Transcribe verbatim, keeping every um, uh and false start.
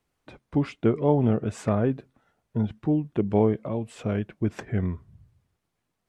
pushed the owner aside and pulled the boy outside with him.